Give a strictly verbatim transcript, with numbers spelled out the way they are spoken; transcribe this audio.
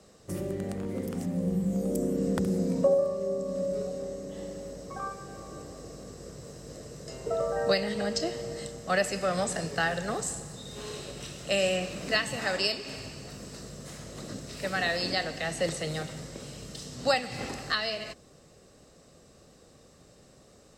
Buenas noches, ahora sí podemos sentarnos. Eh, gracias, Gabriel. Qué maravilla lo que hace el Señor. Bueno, a ver.